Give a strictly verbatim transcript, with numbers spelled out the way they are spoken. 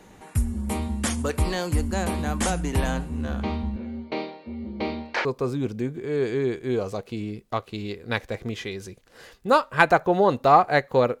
But now you're gonna Babylon. Ott az ürdög, ő, ő, ő az, aki, aki nektek misézik. Na, hát akkor mondta, ekkor